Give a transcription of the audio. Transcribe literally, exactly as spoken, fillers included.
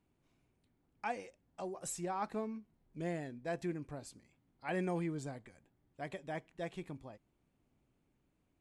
I uh, Siakam, man, that dude impressed me. I didn't know he was that good. That that that kid can play.